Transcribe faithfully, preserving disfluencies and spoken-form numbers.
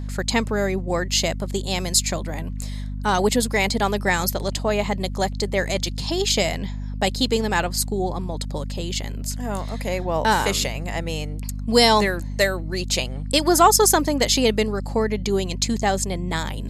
for temporary wardship of the Ammons children, uh, which was granted on the grounds that LaToya had neglected their education by keeping them out of school on multiple occasions. Oh, okay. Well, um, fishing, I mean, well, they're they're reaching. It was also something that she had been recorded doing in two thousand nine.